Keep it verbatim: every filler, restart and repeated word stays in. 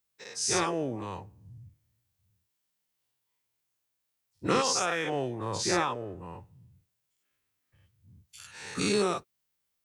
Siamo uno. Non saremo uno, siamo uno. Io